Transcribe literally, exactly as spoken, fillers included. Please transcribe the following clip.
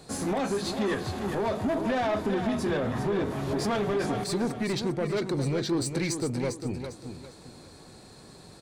Смазочки. Вот. Ну, для автолюбителя будет максимально полезно. Всего в перечне подарков значилось триста два пункта.